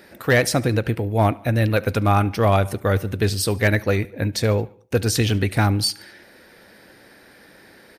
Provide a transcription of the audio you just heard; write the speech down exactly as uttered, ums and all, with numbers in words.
create something that people want, and then let the demand drive the growth of the business organically until the decision becomes,